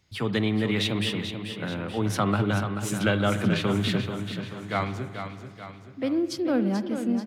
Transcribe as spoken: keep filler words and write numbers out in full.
Ki o deneyimleri yaşamışım. Ee, o insanlarla, sizlerle arkadaş olmuşum. Gamze? Benim için de öyle ya, kesinlikle.